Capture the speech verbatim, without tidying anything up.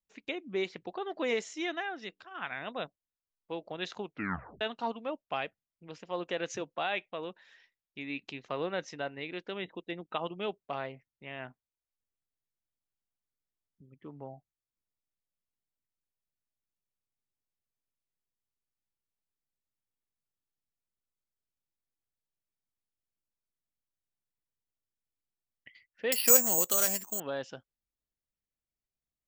Fiquei besta, porque eu não conhecia, né? Eu disse, caramba, pô, quando eu escutei, era no carro do meu pai. Você falou que era seu pai que falou, que, que falou na Cidade Negra, eu também escutei no carro do meu pai. É, muito bom. Fechou, irmão. Outra hora a gente conversa.